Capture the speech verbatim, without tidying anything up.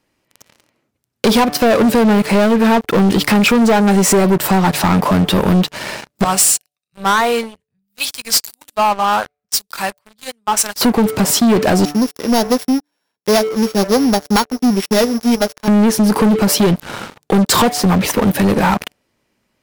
Ich habe zwei Unfälle in meiner Karriere gehabt und ich kann schon sagen, dass ich sehr gut Fahrrad fahren konnte. Und was mein wichtiges Gut war, war zu kalkulieren, was in der Zukunft passiert. Also ich musste immer wissen, wer ist um mich herum, was machen sie, wie schnell sind sie, was kann in der nächsten Sekunde passieren. Und trotzdem habe ich so Unfälle gehabt.